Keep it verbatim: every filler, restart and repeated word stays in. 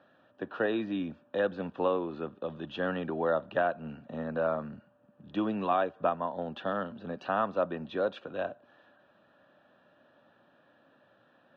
the crazy ebbs and flows of, of the journey to where I've gotten, and um, doing life by my own terms. And at times I've been judged for that.